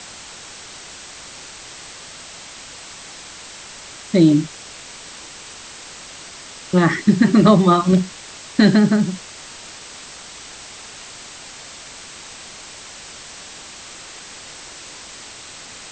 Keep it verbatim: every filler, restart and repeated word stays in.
Sim. Ah, normal, né?